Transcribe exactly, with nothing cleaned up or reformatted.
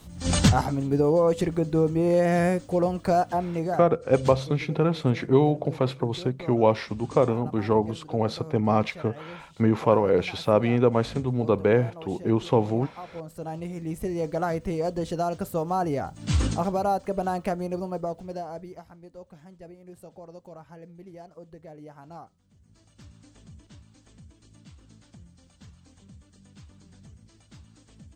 Ahmed Midoobe oo shir gudoomiyay kulanka amniga. Cara, é bastante interessante. Eu confesso pra você que eu acho do caramba jogos com essa temática meio faroeste, sabe? E ainda mais sendo mundo aberto, eu só vou akhbaraadka banaanka miinaduma baa ku mid ah Abiy Ahmed oo ka hanjabay inuu soo kordo koro hal milyan oo dagaalyahana.